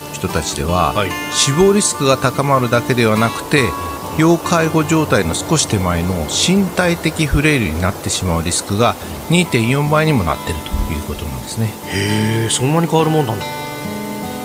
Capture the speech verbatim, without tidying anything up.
人たちでは、はい、死亡リスクが高まるだけではなくて要介護状態の少し手前の身体的フレイルになってしまうリスクが にてんよん 倍にもなっているということなんですね。へえ、そんなに変わるもんなんだ。